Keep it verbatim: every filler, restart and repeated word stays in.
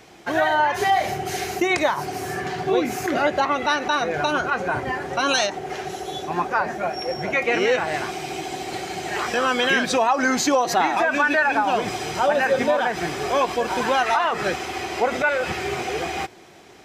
dua, tiga. Wih, tahan, tahan, tahan, tahan, tahan lah ya. Memakas. Bikin germera ya. Tema mina. Kim so how luciosa. Kim bandera kau. Bandera Timor Leste. Oh, Portugal. Ah, Portugal.